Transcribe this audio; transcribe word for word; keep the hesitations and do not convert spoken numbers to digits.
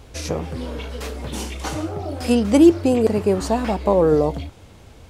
Il dripping che usava Pollock